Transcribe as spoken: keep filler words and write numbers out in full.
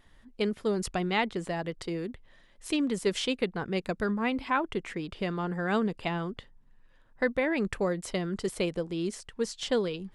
influenced by Madge's attitude, seemed as if she could not make up her mind how to treat him on her own account. Her bearing towards him, to say the least, was chilly.